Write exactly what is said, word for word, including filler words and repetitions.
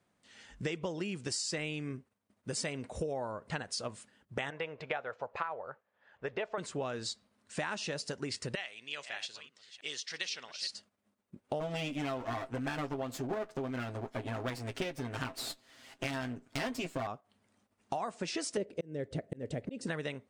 They believe the same the same core tenets of banding together for power. The difference was fascist, at least today, neo-fascism, is traditionalist. Only, you know, uh, the men are the ones who work, the women are, the, uh, you know, raising the kids and in the house. And Antifa are fascistic in their te- in their techniques and everything,